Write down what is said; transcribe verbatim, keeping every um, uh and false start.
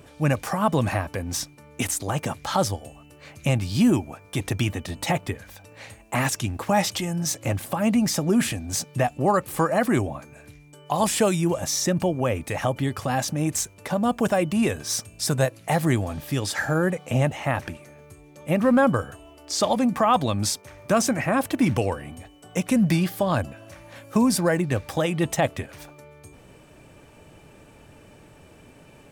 When a problem happens, it's like a puzzle, and you get to be the detective, asking questions and finding solutions that work for everyone. I'll show you a simple way to help your classmates come up with ideas so that everyone feels heard and happy. And remember, solving problems doesn't have to be boring. It can be fun. Who's ready to play detective?